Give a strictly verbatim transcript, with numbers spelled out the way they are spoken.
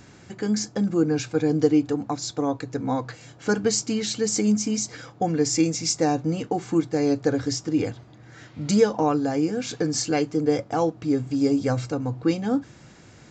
inwoners verhinder het om afsprake te maak vir bestuurslisensies, om lisensies te hernie of voertuie te registreer. D A-leiers, insluitende L P W Jafta Mokoena,